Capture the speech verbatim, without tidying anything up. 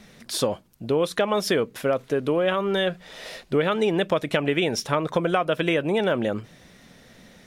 Så, då ska man se upp för att då är han, då är han inne på att det kan bli vinst. Han kommer ladda för ledningen nämligen.